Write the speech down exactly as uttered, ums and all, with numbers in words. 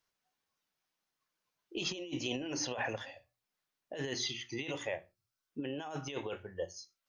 I tin i d-yennan ṣṣbaḥ lxir, ad as-yefk di lxir, mennaɣ ad d-yagar fell-as.